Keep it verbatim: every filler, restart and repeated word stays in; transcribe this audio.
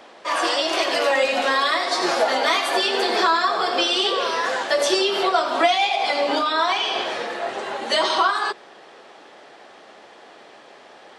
Thank you very much. The next team to come would be a team full of red and white. The